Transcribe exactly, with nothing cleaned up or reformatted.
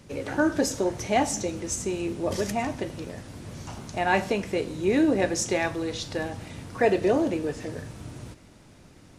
purposeful testing to see what would happen here. And I think that you have established uh, credibility with her.